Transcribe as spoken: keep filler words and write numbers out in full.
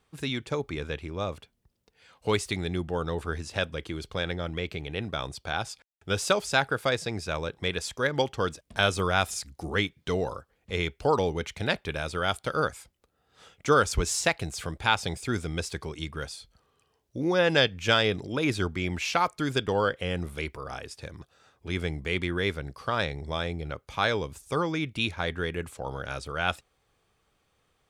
of the utopia that he loved. Hoisting the newborn over his head like he was planning on making an inbounds pass, the self-sacrificing zealot made a scramble towards Azarath's Great Door, a portal which connected Azarath to Earth. Juris was seconds from passing through the mystical egress, when a giant laser beam shot through the door and vaporized him, leaving baby Raven crying lying in a pile of thoroughly dehydrated former Azarath.